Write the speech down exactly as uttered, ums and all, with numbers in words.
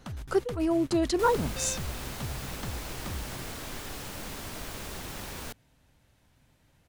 Couldn't we all do it among us?